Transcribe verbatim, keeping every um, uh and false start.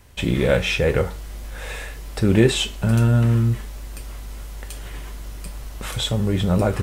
uh, shader to this. Um, for some reason I like the